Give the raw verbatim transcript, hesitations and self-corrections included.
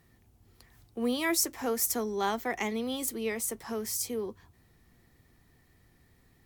We are supposed to love our enemies. We are supposed to